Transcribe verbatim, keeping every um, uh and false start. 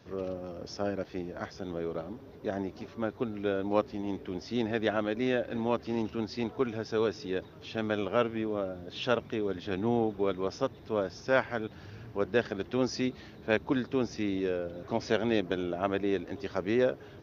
صايرة في أحسن ما يرام، يعني كيف ما كل المواطنين التونسيين، هذه عملية المواطنين التونسيين كلها سواسية، الشمال الغربي والشرقي والجنوب والوسط والساحل والداخل التونسي، فكل تونسي كونسيرني بالعملية الانتخابية.